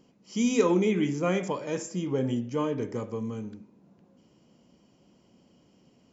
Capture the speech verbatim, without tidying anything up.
he only resigned for S T when he joined the government